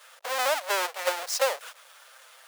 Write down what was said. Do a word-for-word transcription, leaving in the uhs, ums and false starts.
You're not very gay yourself.